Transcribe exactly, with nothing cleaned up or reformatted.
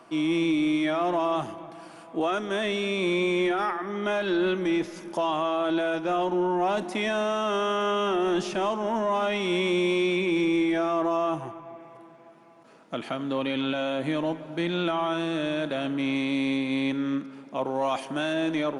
يره ومن يعمل مثقال ذرة شرا يره. الحمد لله رب العالمين الرحمن الرحيم